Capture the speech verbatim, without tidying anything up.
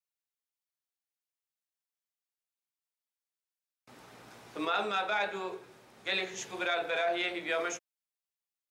ثم أما بعد قال لي خشكو برال براهيه بيامش